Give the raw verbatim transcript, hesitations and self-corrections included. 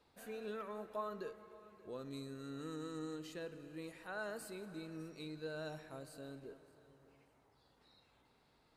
في العقد ومن شر حاسد إذا حسد.